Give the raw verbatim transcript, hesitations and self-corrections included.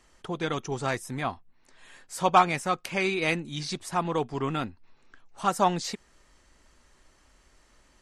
토대로 조사했으며 서방에서 케이엔 이십삼으로 부르는 화성 십